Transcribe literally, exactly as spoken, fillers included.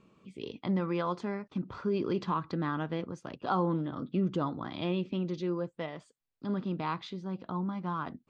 And the realtor completely talked him out of it, was like, oh no, you don't want anything to do with this. And looking back, she's like, oh my God,